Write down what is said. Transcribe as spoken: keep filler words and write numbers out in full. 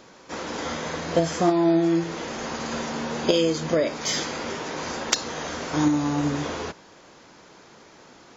The phone is bricked. Um,